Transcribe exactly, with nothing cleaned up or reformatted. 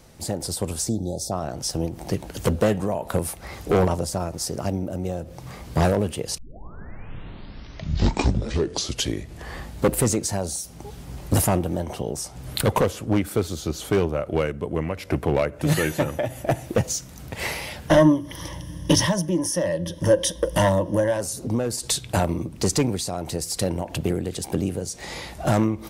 sense of sort of senior science. I mean, the, the bedrock of all other sciences. I'm a mere biologist. The complexity. But physics has the fundamentals. Of course, we physicists feel that way, but we're much too polite to say so. Yes. Um, it has been said that uh, whereas most um, distinguished scientists tend not to be religious believers, um,